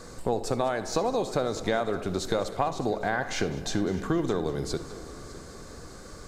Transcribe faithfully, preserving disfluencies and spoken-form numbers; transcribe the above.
Well, tonight, some of those tenants gathered to discuss possible action to improve their living situation.